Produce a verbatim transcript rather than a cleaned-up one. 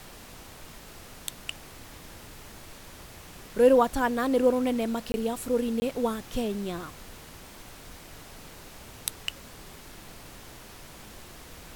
Rũĩrĩ wa Tana nĩruo rũnene makĩria bũrũri-inĩ wa Kenya.